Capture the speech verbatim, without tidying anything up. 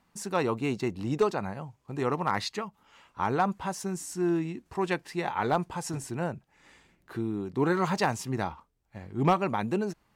스가 여기에 이제 리더잖아요. 근데 여러분 아시죠? 알람 파슨스 프로젝트의 알람 파슨스는 그 노래를 하지 않습니다. 예, 음악을 만드는